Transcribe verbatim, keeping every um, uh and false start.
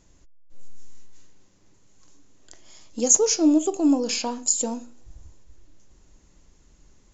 я слушаю музыку малыша все